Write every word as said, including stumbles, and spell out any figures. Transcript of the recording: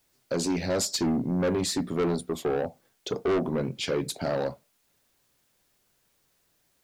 as he has to many supervillains before, to augment Shade's power.